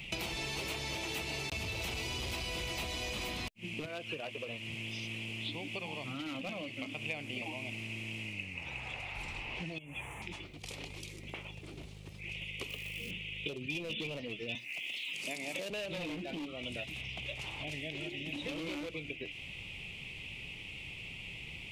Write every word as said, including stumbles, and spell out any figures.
Super bro. அதான் பக்கத்துலேயே வந்துட்டீங்க போங்க. சரி வீணாச்சுங்க நம்மளுக்கு. ஏங்க